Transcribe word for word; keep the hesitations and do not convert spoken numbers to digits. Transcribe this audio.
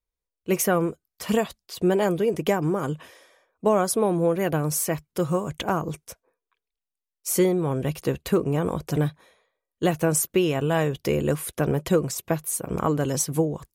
Liksom trött men ändå inte gammal. Bara som om hon redan sett och hört allt. Simon räckte ut tungan åt henne. Lät den spela ute i luften med tungspetsen alldeles våt.